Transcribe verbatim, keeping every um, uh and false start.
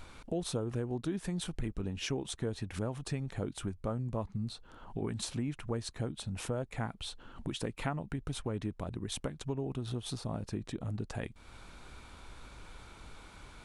Also, they will do things for people in short-skirted velveteen coats with bone buttons, or in sleeved waistcoats and fur caps, which they cannot be persuaded by the respectable orders of society to undertake.